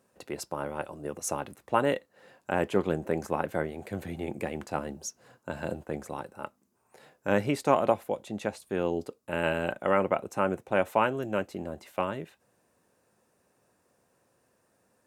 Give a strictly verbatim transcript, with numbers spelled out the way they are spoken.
to be a Spyrite on the other side of the planet, uh, juggling things like very inconvenient game times uh, and things like that. Uh, he started off watching Chesterfield uh, around about the time of the playoff final in nineteen ninety-five.